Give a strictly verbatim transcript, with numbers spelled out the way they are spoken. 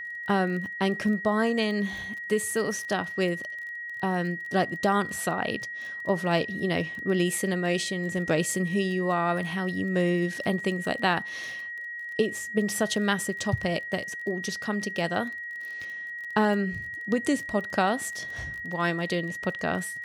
Um, and combining this sort of stuff with um, like the dance side of like, you know, releasing emotions, embracing who you are and how you move and things like that. It's been such a massive topic that's all just come together. Um, with this podcast, why am I doing this podcast?